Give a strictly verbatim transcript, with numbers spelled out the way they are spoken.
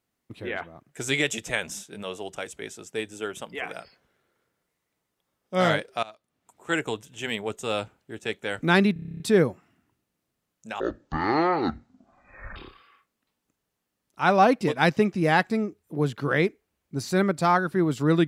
cares yeah. about. Because they get you tense in those old tight spaces. They deserve something yes. for that. All, All right. right. Uh, critical, Jimmy, what's uh, your take there? ninety-two. No. I liked it. What? I think the acting was great. The cinematography was really